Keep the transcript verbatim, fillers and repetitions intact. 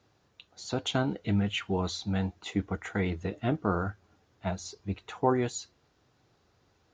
Such an image was meant to portray the emperor as victorious.